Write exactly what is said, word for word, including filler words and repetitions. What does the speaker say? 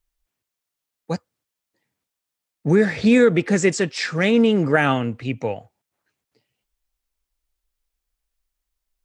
What? We're here because it's a training ground, people.